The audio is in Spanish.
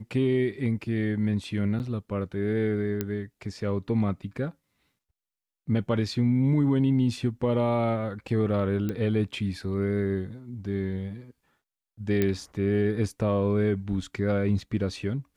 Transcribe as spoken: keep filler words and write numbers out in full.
que, en que mencionas la parte de, de- de que sea automática, me parece un muy buen inicio para quebrar el, el hechizo de, de, de este estado de búsqueda de inspiración.